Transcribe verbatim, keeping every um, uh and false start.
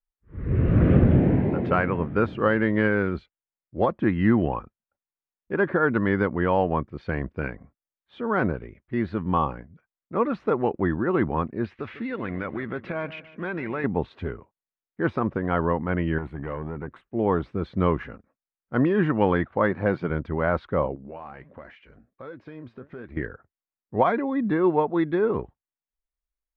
The title of this writing is, What Do You Want? It occurred to me that we all want the same thing. Serenity, peace of mind. Notice that what we really want is the feeling that we've attached many labels to. Here's something I wrote many years ago that explores this notion. I'm usually quite hesitant to ask a why question, but it seems to fit here. Why do we do what we do?